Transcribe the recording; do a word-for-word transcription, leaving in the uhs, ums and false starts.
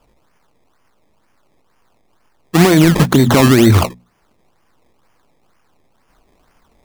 Un movimiento espiritual de hijo.